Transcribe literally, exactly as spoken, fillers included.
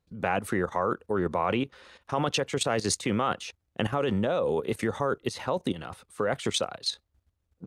bad for your heart or your body, how much exercise is too much, and how to know if your heart is healthy enough for exercise.